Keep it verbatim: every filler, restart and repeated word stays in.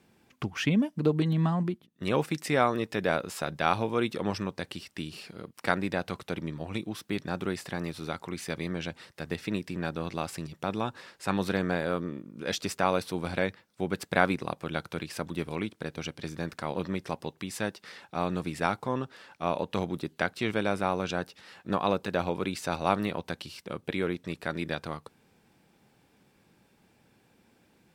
Tušíme, kto by ním mal byť? Neoficiálne teda sa dá hovoriť o možno takých tých kandidátoch, ktorí by mohli uspieť. Na druhej strane zo zákulisia vieme, že tá definitívna dohoda asi nepadla. Samozrejme, ešte stále sú v hre vôbec pravidlá, podľa ktorých sa bude voliť, pretože prezidentka odmietla podpísať nový zákon. Od toho bude taktiež veľa záležať. No ale teda hovorí sa hlavne o takých prioritných kandidátoch,